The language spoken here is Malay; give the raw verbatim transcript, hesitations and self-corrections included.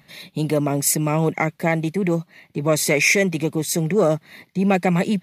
hingga mangsa maut akan dituduh di bawah Seksyen tiga kosong dua di Mahkamah I